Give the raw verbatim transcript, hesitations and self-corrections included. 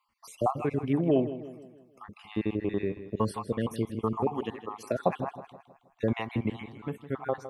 Sábado eu joguei o WoW, porque lançou também esse vídeo novo de aniversário. Eu me animei e comecei a jogar o